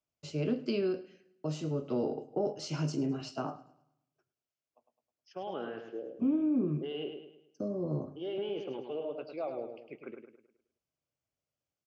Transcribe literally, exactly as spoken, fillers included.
教えるっていうお仕事をし始めました。そうなんですよ。うん。ええ、そう。家にその子供たちがもう来てくれ